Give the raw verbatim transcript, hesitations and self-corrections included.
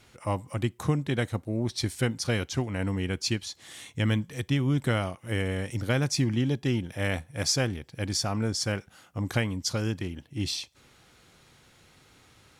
og, og det er kun det, der kan bruges til fem, tre og to nanometer chips, jamen det udgør øh, en relativt lille del af, af salget, af det samlede salg, omkring en tredjedel ish.